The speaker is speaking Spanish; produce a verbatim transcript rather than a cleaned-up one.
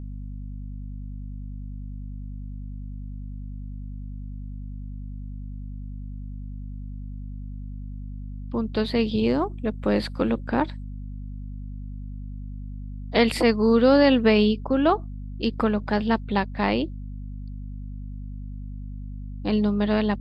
Punto seguido, le puedes colocar el seguro del vehículo y colocas la placa ahí, el número de la